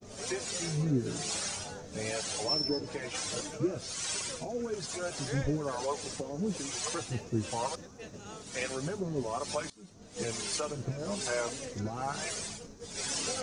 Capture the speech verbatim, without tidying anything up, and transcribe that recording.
fifty years and a lot of dedication. Yes, always glad to support our local farmers and Christmas tree farmers. And remember, a lot of places in southern town have live